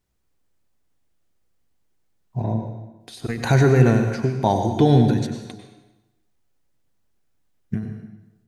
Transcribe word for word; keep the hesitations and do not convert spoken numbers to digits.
哦，所以它是为了出保护动物的角度。嗯。